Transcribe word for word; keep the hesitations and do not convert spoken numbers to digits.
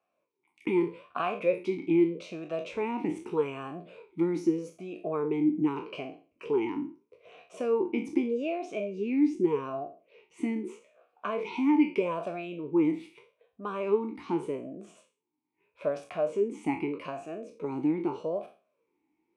And I drifted into the Travis clan versus the Orman-Notkin clan. So it's been years and years now since I've had a gathering with my own cousins, first cousins, second cousins, brother, the whole